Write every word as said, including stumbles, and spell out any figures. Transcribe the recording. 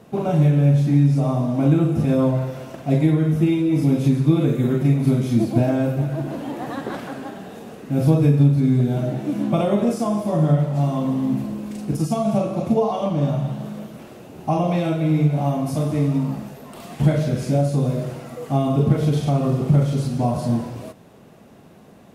She's um, my little tail. I give her things when she's good, I give her things when she's bad. That's what they do to you, yeah? But I wrote this song for her. Um, it's a song called Kapua Alamea. Alamea means um, something precious, yeah? So like um, the precious child of the precious blossom.